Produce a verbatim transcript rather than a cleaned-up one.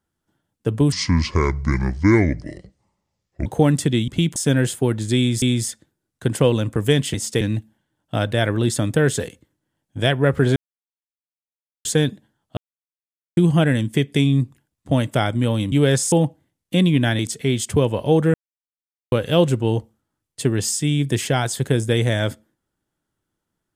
The boosters have been available. According to the People Centers for Disease Control and Prevention state, uh, data released on Thursday, that represents two hundred fifteen point five million U S people in the United States age twelve or older who are eligible to receive the shots because they have